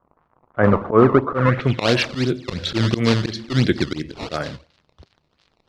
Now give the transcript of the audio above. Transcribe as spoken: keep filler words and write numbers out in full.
Eine Folge können zum Beispiel Entzündungen des Bindegewebes sein.